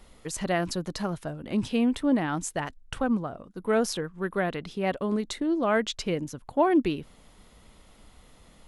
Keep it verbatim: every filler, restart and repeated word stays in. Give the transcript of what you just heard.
had answered the telephone and came to announce that Twemlow, the grocer, regretted he had only two large tins of corned beef